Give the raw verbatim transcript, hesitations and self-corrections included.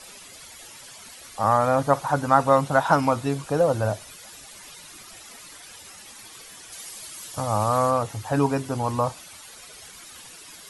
اه لو تاخد حد معاك بقى وانت رايح على المالديف كده ولا لا؟ اه طب حلو جدا والله.